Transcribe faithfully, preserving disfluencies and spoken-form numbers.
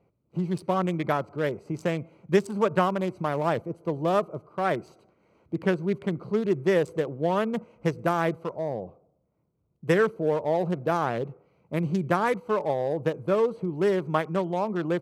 He's responding to God's grace. He's saying, this is what dominates my life. It's the love of Christ, because we've concluded this, that one has died for all. Therefore, all have died, and he died for all, that those who live might no longer live